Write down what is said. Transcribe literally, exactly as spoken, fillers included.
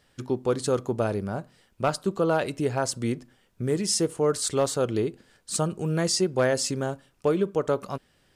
को परिसरको बारेमा वास्तुकला इतिहासविद मेरी सेफर्ड स्लसरले सन् उन्नाइस सय बयासीमा पहिलो पटक